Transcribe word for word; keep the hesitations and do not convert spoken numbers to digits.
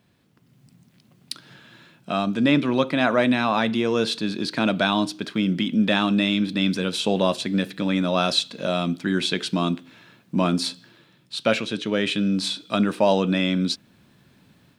Um, the names we're looking at right now, Idealist is, is kind of balanced between beaten down names, names that have sold off significantly in the last um, three or six month months, Special Situations, underfollowed names.